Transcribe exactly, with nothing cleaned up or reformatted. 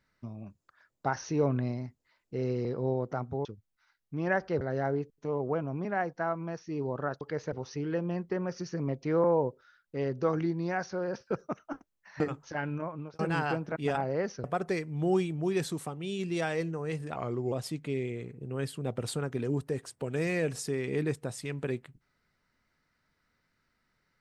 no, pasiones eh, o tampoco. Mira que la haya visto, bueno, mira, ahí está Messi borracho, porque se, posiblemente Messi se metió eh, dos lineazos de eso. O sea, no, no No, se nada. encuentra Y nada a- de eso. aparte, muy, muy de su familia, él no es de algo así que no es una persona que le guste exponerse, él está siempre